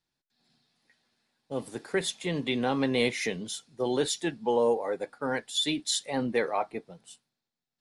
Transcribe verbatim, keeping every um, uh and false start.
Of the Christian denominations, the listed below are the current seats and their occupants.